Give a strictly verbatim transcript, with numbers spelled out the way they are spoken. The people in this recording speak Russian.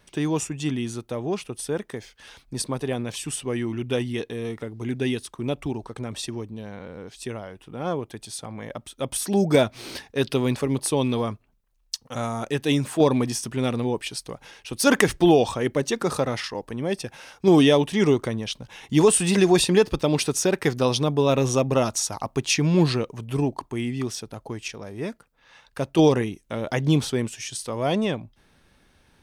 что его судили из-за того, что церковь, несмотря на всю свою людое, э, как бы людоедскую натуру, как нам сегодня втирают, да, вот эти самые об, обслуга этого информационного, э, это информа дисциплинарного общества, что церковь плохо, ипотека хорошо, понимаете? Ну, я утрирую, конечно. Его судили восемь лет, потому что церковь должна была разобраться, а почему же вдруг появился такой человек, который э, одним своим существованием